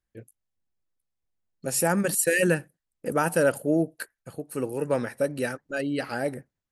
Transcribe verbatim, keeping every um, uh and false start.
بس يا عم رسالة، ابعتها لاخوك، اخوك في الغربة محتاج يا عم اي حاجة.